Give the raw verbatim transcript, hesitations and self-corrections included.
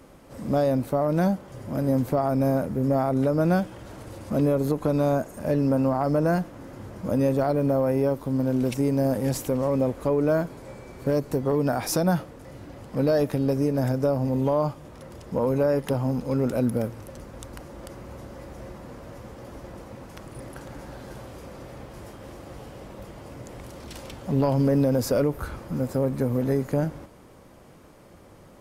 ما ينفعنا وأن ينفعنا بما علمنا وأن يرزقنا علما وعملا وأن يجعلنا وإياكم من الذين يستمعون القول فيتبعون أحسنه أولئك الذين هداهم الله وأولئك هم أولو الألباب. اللهم إنا نسألك ونتوجه إليك